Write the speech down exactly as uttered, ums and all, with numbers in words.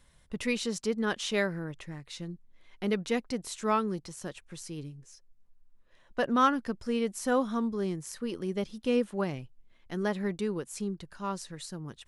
Patricius did not share her attraction, and objected strongly to such proceedings. But Monica pleaded so humbly and sweetly that he gave way, and let her do what seemed to cause her so much